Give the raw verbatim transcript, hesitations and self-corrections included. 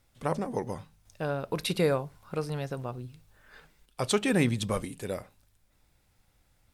Správná volba. Uh, určitě jo, hrozně mě to baví. A co tě nejvíc baví teda?